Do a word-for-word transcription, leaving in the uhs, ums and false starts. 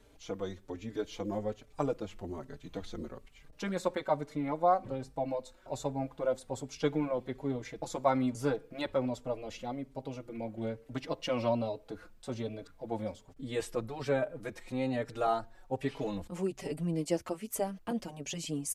Trzeba ich podziwiać, szanować, ale też pomagać i to chcemy robić. Czym jest opieka wytchnieniowa? To jest pomoc osobom, które w sposób szczególny opiekują się osobami z niepełnosprawnościami po to, żeby mogły być odciążone od tych codziennych obowiązków. I jest to duże wytchnienie dla opiekunów. Wójt gminy Dziadkowice Antoni Brzeziński.